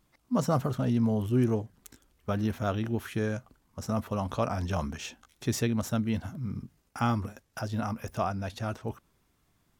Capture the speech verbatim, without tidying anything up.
مثلا فرض کن یه موضوعی رو ولی فقیه گفت که مثلا فلان کار انجام بشه، کسی اگه مثلا به این امر از این امر اطاعت نکرد حکم